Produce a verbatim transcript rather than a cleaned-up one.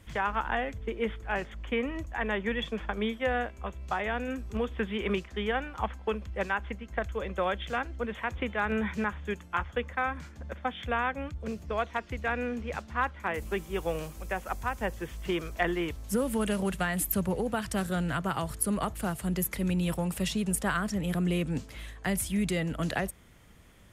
Jahre alt. Sie ist als Kind einer jüdischen Familie aus Bayern, musste sie emigrieren aufgrund der Nazi-Diktatur in Deutschland. Und es hat sie dann nach Südafrika verschlagen. Und dort hat sie dann die Apartheid-Regierung und das Apartheid-System erlebt. So wurde Ruth Weiss zur Beobachterin, aber auch zum Opfer von Diskriminierung verschiedenster Art in ihrem Leben. Als Jüdin und als